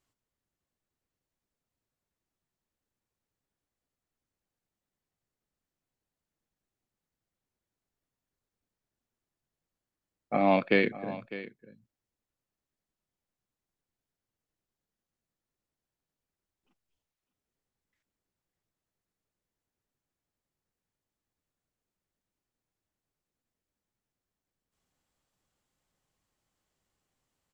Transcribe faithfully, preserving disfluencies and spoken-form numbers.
Ah, ok, Ah, ok. ok, ok.